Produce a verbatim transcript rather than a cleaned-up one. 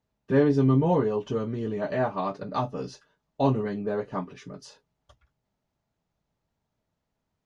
There is a memorial to Amelia Earhart and others honoring their accomplishments.